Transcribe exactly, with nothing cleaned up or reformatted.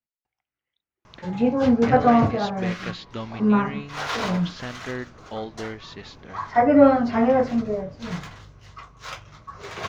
Ellen's domineering, self-centered older sister.